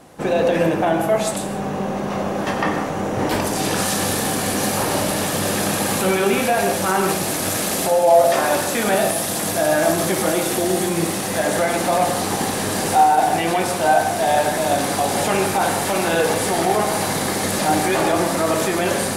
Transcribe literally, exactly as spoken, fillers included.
Put that down in the pan first. So we'll leave that in the pan for uh, two minutes. Uh, I'm looking for a nice golden uh, brown colour. Uh, and then once that, uh, uh, I'll turn the, pan, turn the stove over and put it in the oven for another two minutes.